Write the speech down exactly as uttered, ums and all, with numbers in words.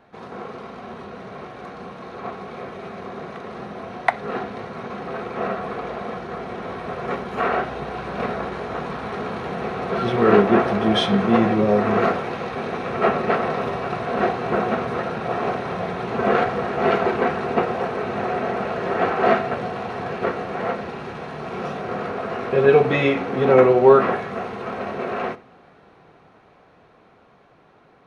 This is where we get to do some bead welding. And it'll be, you know, it'll work